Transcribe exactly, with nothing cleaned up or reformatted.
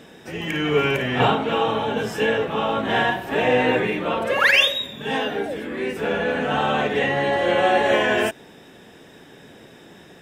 See you again. I'm gonna sail on that ferry boat, never to return again.